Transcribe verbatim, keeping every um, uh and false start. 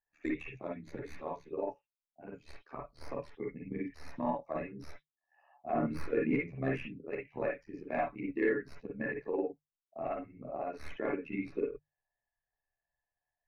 feature phones they started off, and have subsequently moved to smartphones. Um, so the information that they collect is about the adherence to medical um, uh, strategies that